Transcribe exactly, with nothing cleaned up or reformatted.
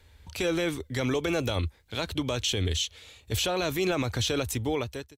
כלב, גם לא בן אדם, רק דובת שמש. אפשר להבין למה קשה לציבור לתת את